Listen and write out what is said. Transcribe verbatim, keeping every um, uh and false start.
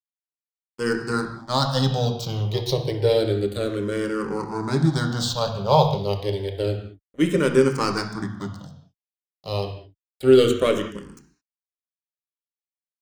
they're they're not able to get something done in the timely manner, or, or maybe they're just slacking off and not getting it done. We can identify that pretty quickly um, through those project plans.